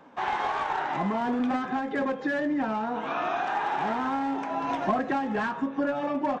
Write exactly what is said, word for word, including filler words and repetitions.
अमानुल्लाह खां के बच्चे हैं यहाँ, और क्या याकूब वालों को